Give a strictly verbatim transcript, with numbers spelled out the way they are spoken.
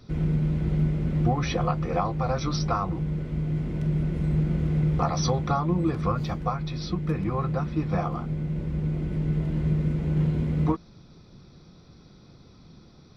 Puxe a lateral para ajustá-lo. Para soltá-lo, levante a parte superior da fivela.